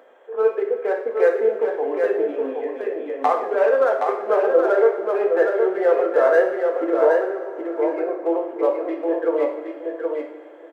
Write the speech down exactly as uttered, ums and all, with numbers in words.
देखो कैसे कैसे इनको सहूलतें मिली हुई है। आप जो है ना आपको लगेगा कि मैं फैक्ट्री में यहाँ पर जा रहे हैं, यहाँ पर जा रहे हैं, प्रॉपर्टी